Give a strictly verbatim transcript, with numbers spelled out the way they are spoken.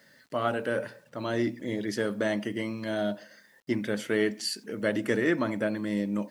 පාරට තමයි reserve bank එකෙන් ඉන්ට්‍රස්ට් රේට්ස් වැඩි කරේ. මම හිතන්නේ මේ